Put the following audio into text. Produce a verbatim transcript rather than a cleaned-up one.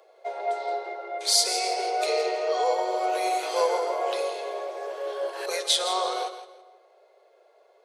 Singing holy, holy, we join.